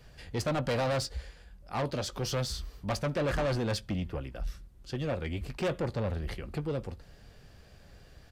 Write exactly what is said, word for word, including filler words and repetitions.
están apegadas a otras cosas bastante alejadas de la espiritualidad. Señora Arregui, ¿qué, qué aporta la religión? ¿Qué puede aportar?